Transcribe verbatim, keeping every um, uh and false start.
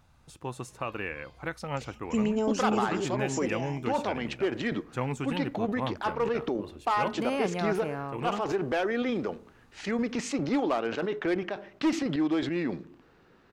스포츠 스타들의 활약상을 살펴보는 O trabalho só não foi totalmente perdido porque Kubrick aproveitou parte da pesquisa para fazer Barry Lyndon, filme que seguiu Laranja Mecânica, que seguiu dois mil e um.